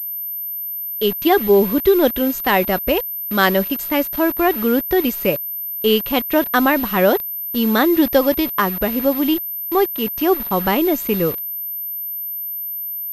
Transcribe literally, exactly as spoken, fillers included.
এতিয়া বহুতো নতুন ষ্টাৰ্টআপে মানসিক স্বাস্থ্যৰ ওপৰত গুৰুত্ব দিছে! এই ক্ষেত্ৰত আমাৰ ভাৰত ইমান দ্ৰুতগতিত আগবাঢ়িব বুলি মই কেতিয়াও ভবাই নাছিলো।